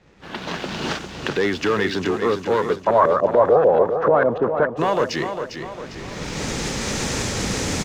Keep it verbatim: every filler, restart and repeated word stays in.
Today's journeys into Earth orbit are, above all, triumphs of technology.